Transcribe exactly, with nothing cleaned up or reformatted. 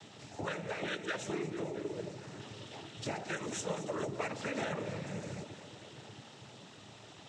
Cuéntale tu asunto, ya que nosotros los parteneros